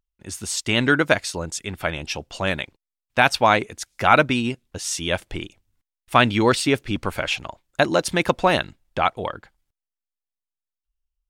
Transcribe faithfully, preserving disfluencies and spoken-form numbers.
is the standard of excellence in financial planning. That's why it's gotta be a C F P. Find your C F P professional at lets make a plan dot org.